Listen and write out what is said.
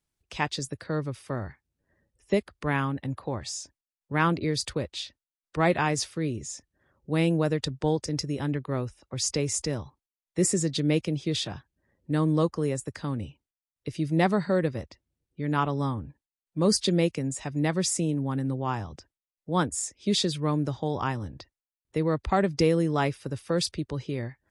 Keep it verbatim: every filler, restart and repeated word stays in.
catches the curve of fur. Thick, brown, and coarse. Round ears twitch. Bright eyes freeze, weighing whether to bolt into the undergrowth or stay still. This is a Jamaican Husha, known locally as the coney. If you've never heard of it, you're not alone. Most Jamaicans have never seen one in the wild. Once, Hushas roamed the whole island. They were a part of daily life for the first people here,